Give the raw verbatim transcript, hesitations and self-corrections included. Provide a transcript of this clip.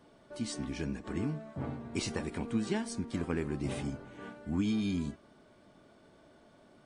Du jeune Napoléon, et c'est avec enthousiasme qu'il relève le défi. Oui,